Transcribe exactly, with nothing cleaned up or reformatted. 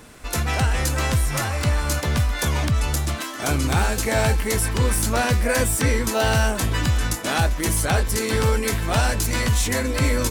Она как искусство красива, описать ее не хватит чернил.